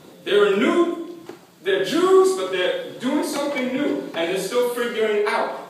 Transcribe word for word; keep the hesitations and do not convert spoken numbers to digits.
They're new, they're Jews, but they're doing something new, and they're still figuring out